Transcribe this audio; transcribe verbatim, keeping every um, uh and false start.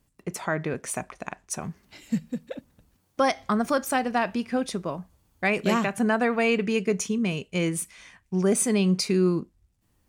it's hard to accept that. So, but on the flip side of that, be coachable, right? Like yeah. that's another way to be a good teammate is listening to